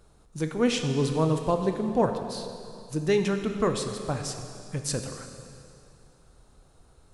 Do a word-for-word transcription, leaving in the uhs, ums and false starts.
The question was one of public importance, the danger to persons passing, et cetera.